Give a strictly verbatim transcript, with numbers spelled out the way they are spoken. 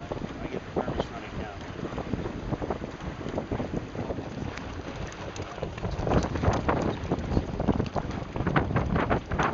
I get the furnace running now.